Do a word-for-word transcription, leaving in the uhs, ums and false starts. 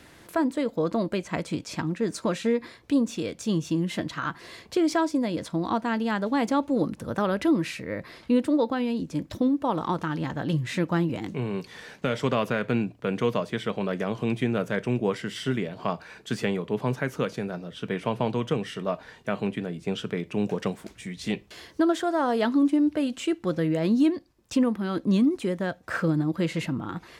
犯罪活动被采取强制措施，并且进行审查。这个消息呢，也从澳大利亚的外交部我们得到了证实，因为中国官员已经通报了澳大利亚的领事官员。嗯，那说到在本本周早些时候呢，杨恒军呢在中国是失联哈，之前有多方猜测，现在呢是被双方都证实了，杨恒军呢已经是被中国政府拘禁。那么说到杨恒军被拘捕的原因，听众朋友，您觉得可能会是什么？